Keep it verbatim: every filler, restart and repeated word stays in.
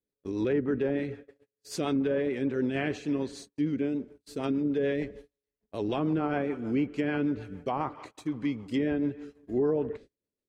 Labor Day Sunday, International Student Sunday, Alumni Weekend, Bach to Begin, World